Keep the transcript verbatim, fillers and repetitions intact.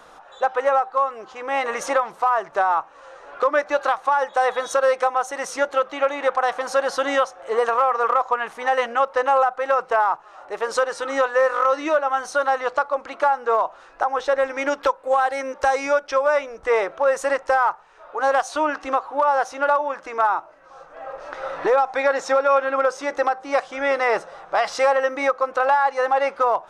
La peleaba con Jiménez, le hicieron falta. Comete otra falta Defensores de Cambaceres y otro tiro libre para Defensores Unidos. El error del rojo en el final es no tener la pelota. Defensores Unidos le rodeó la manzana, le lo está complicando. Estamos ya en el minuto cuarenta y ocho veinte. Puede ser esta una de las últimas jugadas, si no la última. Le va a pegar ese balón el número siete, Matías Jiménez. Va a llegar el envío contra el área de Mareco.